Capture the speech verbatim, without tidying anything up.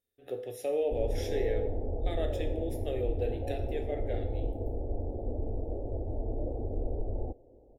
Go pocałował w szyję, a raczej musnął ją delikatnie wargami.